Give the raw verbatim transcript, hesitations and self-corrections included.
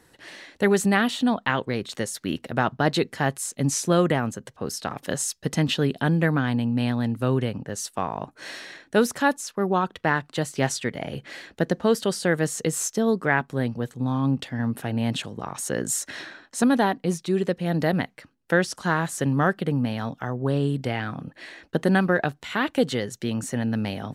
There was national outrage this week about budget cuts and slowdowns at the post office, potentially undermining mail-in voting this fall. Those cuts were walked back just yesterday, but the Postal Service is still grappling with long-term financial losses. Some of that is due to the pandemic. First class and marketing mail are way down, but the number of packages being sent in the mail